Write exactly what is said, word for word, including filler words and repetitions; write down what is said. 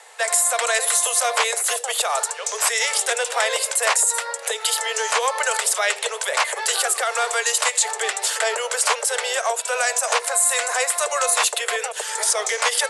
Next, aber da bist du erwähnst, trifft mich hart. Und sehe ich deinen peinlichen Text, denk ich mir, New York bin doch nicht weit genug weg. Und ich als Kamera, weil ich glitschig bin. Ey, du bist unter mir auf der Leiter und versehen, heißt aber, dass ich gewinn. Ich sorge mich